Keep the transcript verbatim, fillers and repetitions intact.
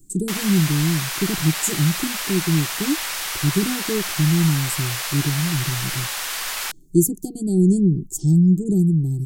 주려고 하는데 그가 닿지 않도록 했고 받으라고 권하면서 일하는 말입니다. 이 속담에 나오는 장부라는 말